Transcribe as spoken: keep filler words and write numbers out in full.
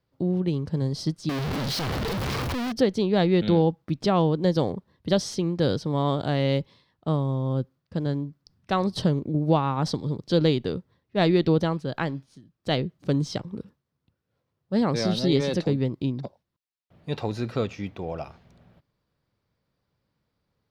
屋龄可能十几年以上的，就是最近越来越多比较那种比较新的什么诶呃可能刚成屋啊什么什么这类的，越来越多这样子的案子在分享了。我想是不是也是这个原因？因为投资客居多啦。